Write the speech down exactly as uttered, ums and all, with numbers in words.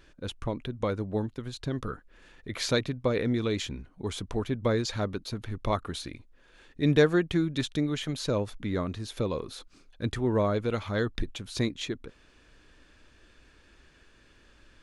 as prompted by the warmth of his temper, excited by emulation, or supported by his habits of hypocrisy, endeavored to distinguish himself beyond his fellows, and to arrive at a higher pitch of saintship